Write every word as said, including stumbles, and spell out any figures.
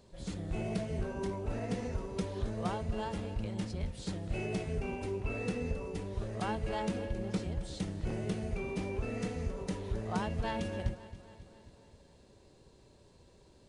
Walk like an Egyptian. Walk like an Egyptian. Walk like an